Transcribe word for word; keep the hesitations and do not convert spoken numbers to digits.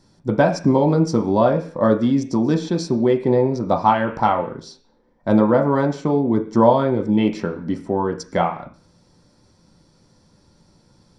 The best moments of life are these delicious awakenings of the higher powers, and the reverential withdrawing of nature before its God.